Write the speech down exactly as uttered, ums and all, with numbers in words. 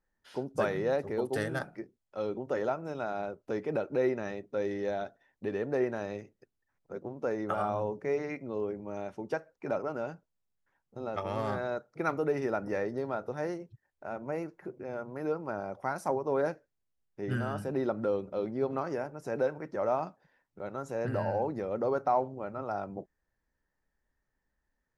Cũng tùy Dành á, cũng kiểu khống chế cũng lại. ừ cũng tùy lắm, nên là tùy cái đợt đi này, tùy à, địa điểm đi này, rồi cũng tùy Ờ. vào cái người mà phụ trách cái đợt đó nữa. Nên là cũng Ờ. à, cái năm tôi đi thì làm vậy, nhưng mà tôi thấy à, mấy à, mấy đứa mà khóa sau của tôi á thì nó Ừ. sẽ đi làm đường, ừ như ông nói vậy á, nó sẽ đến một cái chỗ đó rồi nó sẽ Ừ. đổ nhựa đổ bê tông rồi nó làm một